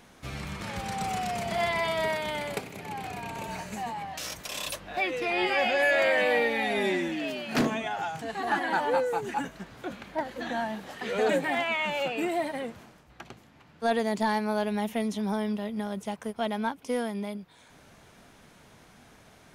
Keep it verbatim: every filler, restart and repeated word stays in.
Hey, Chase! Hey! Maya! How's it going? Hey! A lot of the time, a lot of my friends from home don't know exactly what I'm up to, and then